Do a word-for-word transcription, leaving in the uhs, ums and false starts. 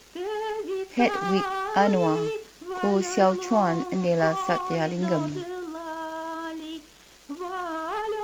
Hedwig Anwar Ko Xiaochuan Nela Satyalingam